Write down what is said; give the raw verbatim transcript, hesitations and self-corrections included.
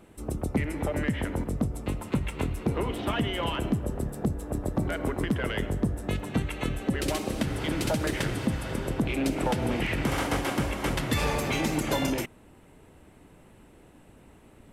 Information. Who's signing on? That would be telling. We want information. Information. Information.